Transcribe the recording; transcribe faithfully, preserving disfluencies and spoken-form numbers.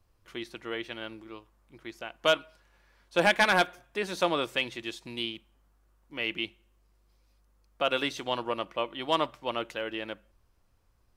increase the duration, and we'll increase that. But so I kind of have, this is some of the things you just need, maybe. But at least you want to run a you want to run a Clarity and a